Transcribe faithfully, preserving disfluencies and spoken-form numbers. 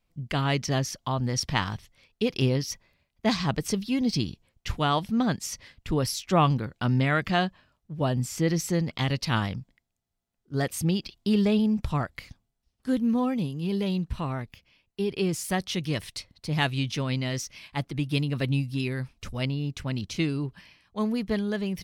guides us on this path. It is the Habits of Unity, twelve months to a stronger America, one citizen at a time. Let's meet Elaine Park. Good morning, Elaine Park. It is such a gift to have you join us at the beginning of a new year, twenty twenty-two, when we've been living